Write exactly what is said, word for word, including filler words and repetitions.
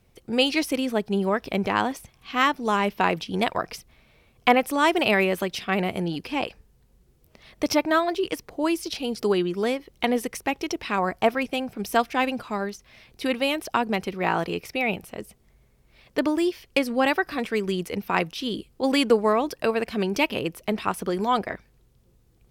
Major cities like New York and Dallas have live five G networks, and it's live in areas like China and the U K. The technology is poised to change the way we live and is expected to power everything from self-driving cars to advanced augmented reality experiences. The belief is whatever country leads in five G will lead the world over the coming decades and possibly longer.